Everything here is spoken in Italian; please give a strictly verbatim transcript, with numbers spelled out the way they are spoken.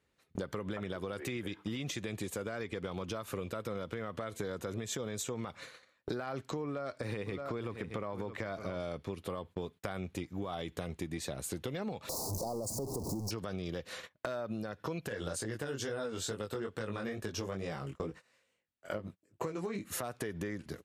Da problemi lavorativi, gli incidenti stradali che abbiamo già affrontato nella prima parte della trasmissione, insomma, l'alcol è quello che provoca eh, purtroppo tanti guai, tanti disastri. Torniamo all'aspetto più giovanile. Um, Contella, segretario generale dell'Osservatorio Permanente Giovani Alcol. Uh, quando voi fate del,